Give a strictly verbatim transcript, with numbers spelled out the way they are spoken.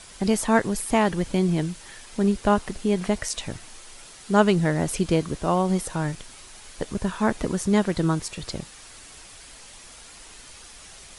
and his heart was sad within him when he thought that he had vexed her, loving her as he did with all his heart, but with a heart that was never demonstrative.